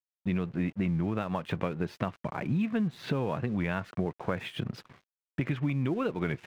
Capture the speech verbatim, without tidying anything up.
you know, they, they know that much about this stuff. But even so, I think we ask more questions because we know that we're going to